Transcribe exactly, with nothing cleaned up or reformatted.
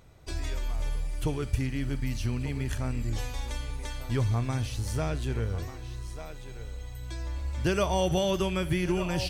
تو به پیری به بیجونی میخندی یا همش زجره؟ دل آبادم ویرونش